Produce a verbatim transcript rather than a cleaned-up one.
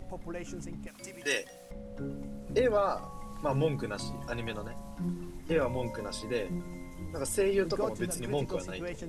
で、絵はまあ文句なし、アニメのね、絵は文句なしで、なんか声優とかも別に文句はない。